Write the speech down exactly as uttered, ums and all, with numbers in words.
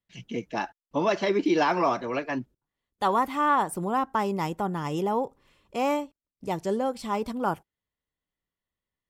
เกะกะผมว่าใช้วิธีล้างหลอดเอาแล้วกันแต่ว่าถ้าสมมุติว่าไปไหนต่อไหนแล้วเอ๊ะอยากจะเลิกใช้ทั้งหลอด